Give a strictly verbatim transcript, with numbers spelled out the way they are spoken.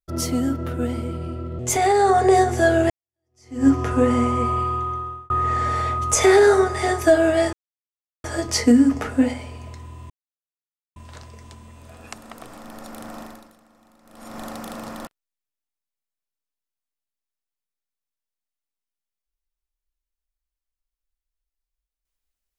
to pray down in the river to pray down in the river to pray.